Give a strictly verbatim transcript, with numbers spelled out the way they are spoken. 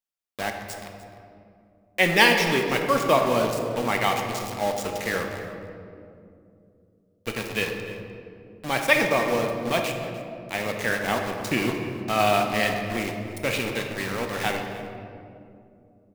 Next. And naturally, my first thought was, oh my gosh, this is all so terrible. Because it is. My second thought was, much, I am a parent now with two, uh, and we, especially with a three-year-old, are having